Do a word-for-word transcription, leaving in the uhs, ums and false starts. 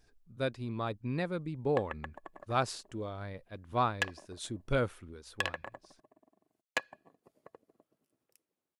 that he might never be born. Thus do I advise the superfluous ones.